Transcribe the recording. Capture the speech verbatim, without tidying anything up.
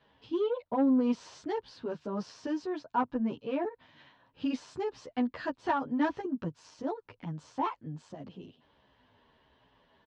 He only snips with those scissors up in the air. He snips and cuts out nothing but silk and satin, said he.